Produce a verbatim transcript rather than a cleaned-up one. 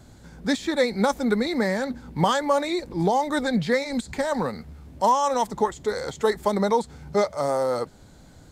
This shit ain't nothing to me, man. My money longer than James Cameron. On and off the court, st straight fundamentals. Uh, uh,